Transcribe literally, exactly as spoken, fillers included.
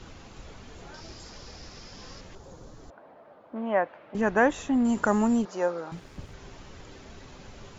Нет, я дальше никому не делаю.